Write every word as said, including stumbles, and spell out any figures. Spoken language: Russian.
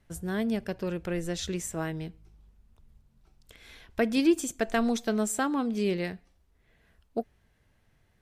знания, которые произошли с вами. Поделитесь, потому что на самом деле